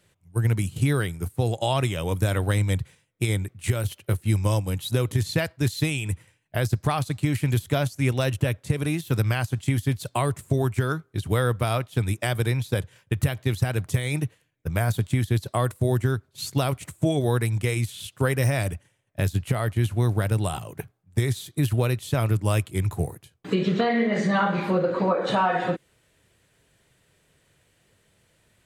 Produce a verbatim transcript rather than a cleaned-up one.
We're going to be hearing the full audio of that arraignment in just a few moments. Though, to set the scene, as the prosecution discussed the alleged activities of the Massachusetts art forger, his whereabouts, and the evidence that detectives had obtained, the Massachusetts art forger slouched forward and gazed straight ahead as the charges were read aloud. This is what it sounded like in court. The defendant is now before the court charged with